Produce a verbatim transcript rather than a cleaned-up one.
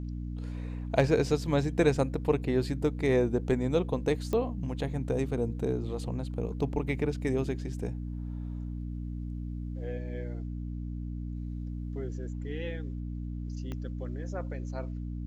Eso, eso es más interesante porque yo siento que dependiendo del contexto, mucha gente da diferentes razones, pero ¿tú por qué crees que Dios existe? Eh, pues es que si te pones a pensar